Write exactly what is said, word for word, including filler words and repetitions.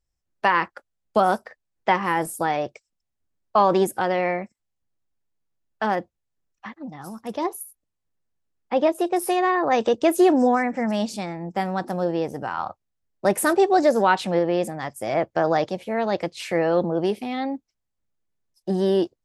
back book that has like all these other uh I don't know, I guess I guess you could say that like it gives you more information than what the movie is about. Like some people just watch movies and that's it, but like if you're like a true movie fan, you